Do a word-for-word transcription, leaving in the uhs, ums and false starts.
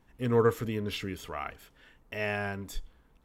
in order for the industry to thrive. And